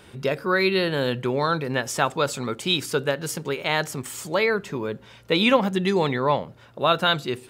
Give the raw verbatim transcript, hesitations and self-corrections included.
decorated and adorned in that southwestern motif, so that just simply adds some flair to it that you don't have to do on your own. A lot of times if